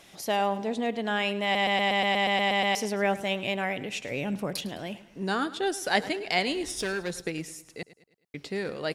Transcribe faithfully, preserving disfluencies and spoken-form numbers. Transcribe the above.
So there's no denying that this is a real thing in our industry, unfortunately. Not just, I think any service-based industry too. Like